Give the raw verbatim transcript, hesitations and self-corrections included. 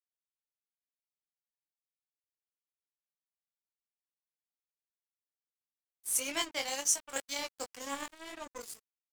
Sí, me enteré de ese proyecto, claro, por supuesto.